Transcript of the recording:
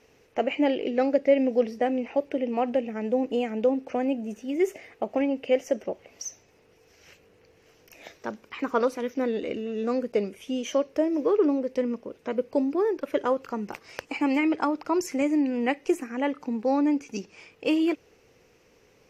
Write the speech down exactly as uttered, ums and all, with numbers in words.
طب احنا اللونج تيرم جولز ده بنحطه للمرضى اللي عندهم ايه؟ عندهم كرونيك ديزيزز او كرونيك هيلث بروبلمز. طب احنا خلاص عرفنا اللونج تيرم، في شورت تيرم جول ولونج تيرم جول. طب الكومبوننت اوف الاوت كام بقى، احنا بنعمل اوت كامز لازم نركز على الكومبوننت دي. ايه هي